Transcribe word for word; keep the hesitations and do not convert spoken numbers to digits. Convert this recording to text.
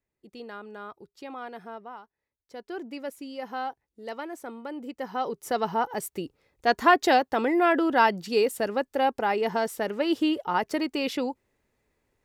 इति नाम्ना उच्यमानः वा चतुर्दिवसीयः लवनसम्बन्धितः उत्सवः अस्ति, तथा च तमिळुनाडु राज्ये सर्वत्र प्रायः सर्वैः आचरितेषु